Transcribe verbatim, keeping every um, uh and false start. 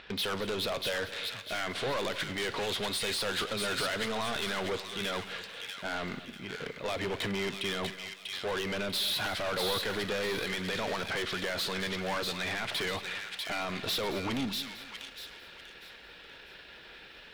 conservatives out there um, for electric vehicles once they start they're driving a lot. You know, with you know, um, you know, a lot of people commute, you know, forty minutes, half hour to work every day. I mean, they don't want to pay for gasoline any more than they have to. Um, so we need